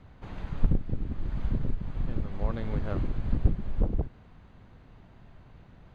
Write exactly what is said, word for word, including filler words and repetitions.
In the morning we have